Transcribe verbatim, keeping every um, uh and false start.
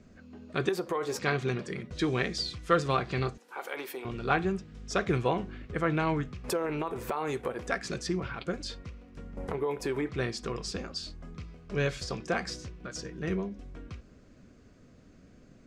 Now this approach is kind of limiting in two ways. First of all, I cannot have anything on the legend. Second of all, if I now return not a value but a text, let's see what happens. I'm going to replace total sales with some text, let's say label.